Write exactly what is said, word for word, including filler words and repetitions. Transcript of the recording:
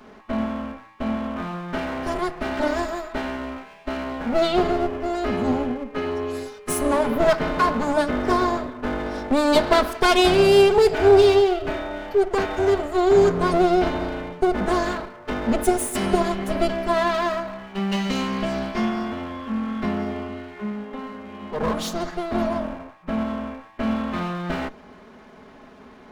Снова облака, неповторимы дни. Куда плывут они, туда, где спят века. Прошлых лет